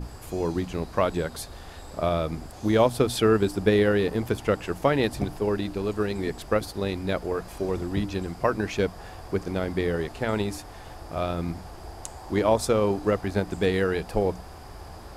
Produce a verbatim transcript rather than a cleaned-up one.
for regional projects. Um, we also serve as the Bay Area Infrastructure Financing Authority, delivering the express lane network for the region in partnership with the nine Bay Area counties. Um, we also represent the Bay Area Toll